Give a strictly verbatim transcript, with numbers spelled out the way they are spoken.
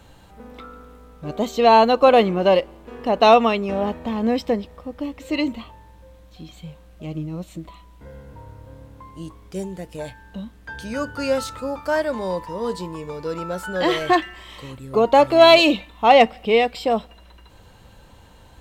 私はあの頃に戻る。片思いに終わったあの人に告白するんだ。人生をやり直すんだ。一点だけ、記憶や思考回路も当時に戻りますのでご託はいい。早く契約しよう。